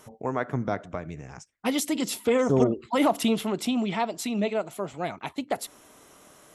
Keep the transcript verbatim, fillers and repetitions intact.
or it might come back to bite me in the ass. I just think it's fair so, to put playoff teams from a team we haven't seen make it out the first round. I think that's